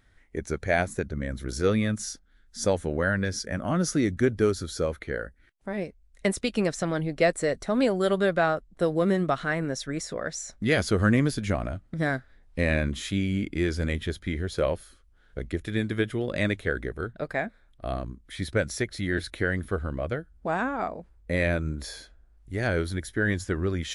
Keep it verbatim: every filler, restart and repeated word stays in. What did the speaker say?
It's a path that demands resilience, self-awareness, and honestly a good dose of self-care. Right. And speaking of someone who gets it, tell me a little bit about the woman behind this resource. Yeah, so her name is Ajana. Yeah. And she is an H S P herself, a gifted individual and a caregiver. Okay. Um, she spent six years caring for her mother. Wow. And yeah, it was an experience that really